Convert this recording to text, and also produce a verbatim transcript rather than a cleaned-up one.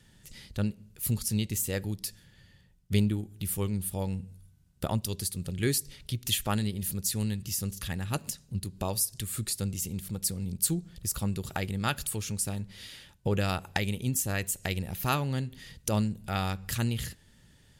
dann funktioniert es sehr gut, wenn du die folgenden Fragen beantwortest und dann löst. Gibt es spannende Informationen, die sonst keiner hat, und du baust, du fügst dann diese Informationen hinzu. Das kann durch eigene Marktforschung sein oder eigene Insights, eigene Erfahrungen. Dann äh, kann ich